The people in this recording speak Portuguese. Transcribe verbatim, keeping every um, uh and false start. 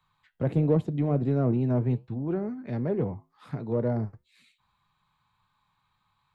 Para quem gosta de uma adrenalina, aventura, é a melhor. Agora,